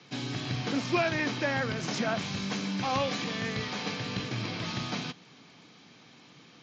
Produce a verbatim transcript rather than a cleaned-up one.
Cause what is there is just okay.